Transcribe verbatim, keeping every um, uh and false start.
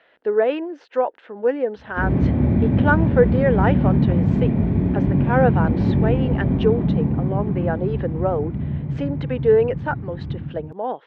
The reins dropped from William's hand. He clung for dear life onto his seat as the caravan, swaying and jolting along the uneven road, seemed to be doing its utmost to fling him off.